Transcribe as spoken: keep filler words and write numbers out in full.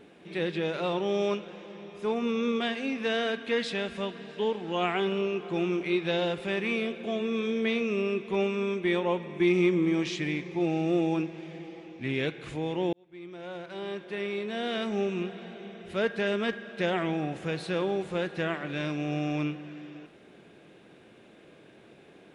تجأرون ثم إذا كشف الضر عنكم إذا فريق منكم بربهم يشركون ليكفروا بما آتيناهم فتمتعوا فسوف تعلمون